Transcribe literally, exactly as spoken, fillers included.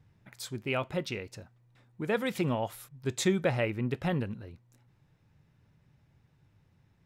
acts with the arpeggiator. With everything off, the two behave independently.